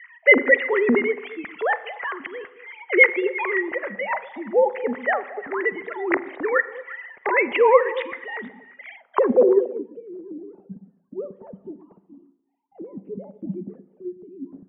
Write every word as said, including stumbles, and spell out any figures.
and for twenty minutes he slept soundly, and at the end of that he woke himself with one of his own snorts. By George, he said, the boys will have to watch me. And after that he did not sleep anymore.